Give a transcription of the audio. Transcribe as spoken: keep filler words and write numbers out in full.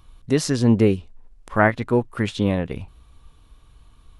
This is indeed practical Christianity.